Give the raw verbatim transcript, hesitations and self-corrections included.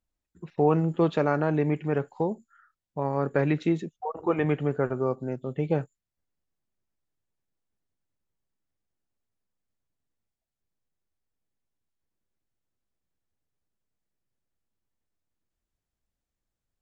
Phone तो चलाना limit में रखो। और पहली चीज, फोन को लिमिट में कर दो अपने तो, ठीक है।